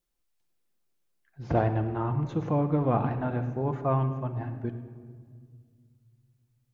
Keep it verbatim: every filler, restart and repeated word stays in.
Seinem Namen zufolge war er einer der Vorfahren von Herrn Bütten.